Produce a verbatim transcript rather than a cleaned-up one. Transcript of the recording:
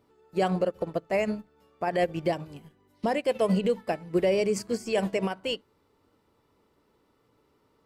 yang berkompeten pada bidangnya. Mari ketong hidupkan budaya diskusi yang tematik.